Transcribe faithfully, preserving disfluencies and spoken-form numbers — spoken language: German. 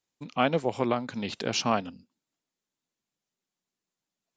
eine Woche lang nicht erscheinen.